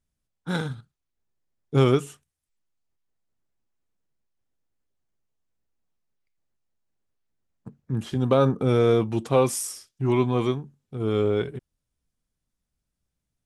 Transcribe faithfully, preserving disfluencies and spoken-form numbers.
Evet. Şimdi ben e, bu tarz yorumların